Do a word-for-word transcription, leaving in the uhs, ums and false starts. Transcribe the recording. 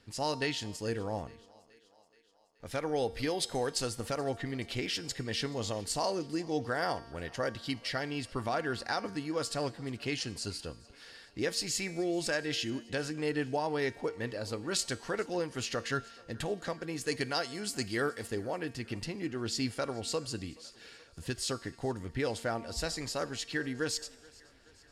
Consolidations later on. A federal appeals court says the Federal Communications Commission was on solid legal ground when it tried to keep Chinese providers out of the U S telecommunications system. The F C C rules at issue designated Huawei equipment as a risk to critical infrastructure and told companies they could not use the gear if they wanted to continue to receive federal subsidies. The Fifth Circuit Court of Appeals found assessing cybersecurity risks